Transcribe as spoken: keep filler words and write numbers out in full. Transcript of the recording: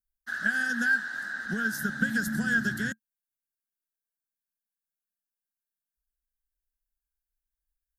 And that was the biggest play of the game.